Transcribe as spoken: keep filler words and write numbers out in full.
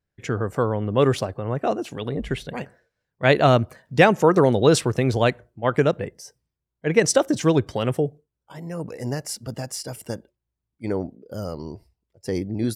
picture of her on the motorcycle. And I'm like, oh, that's really interesting. Right. Right. Um, down further on the list were things like market updates. Right. Again, stuff that's really plentiful. I know, but and that's but that's stuff that, you know, um, let's say news